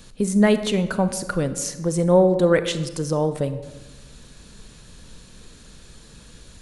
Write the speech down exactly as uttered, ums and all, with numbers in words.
His nature in consequence was in all directions dissolving.